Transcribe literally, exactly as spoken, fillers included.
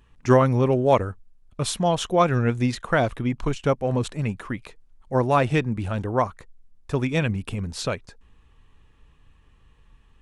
Drawing little water, a small squadron of these craft could be pushed up almost any creek, or lie hidden behind a rock, till the enemy came in sight.